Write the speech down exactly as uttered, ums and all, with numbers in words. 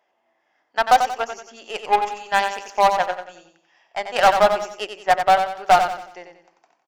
Number sequence is T eight zero three nine six four seven B, and date of birth is eighth December two thousand fifteen.